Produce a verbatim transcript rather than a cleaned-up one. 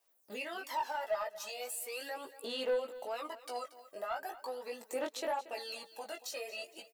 विरोधः राज्ये सेलम, ईरोड, कोयंबत्तूर, नागरकोविल, तिरुचिरापल्ली, पुदुचेरी